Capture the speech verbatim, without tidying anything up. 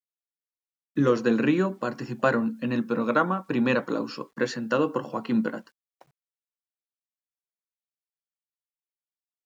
Los del Río participaron en el programa Primer Aplauso, presentado por Joaquín Prat.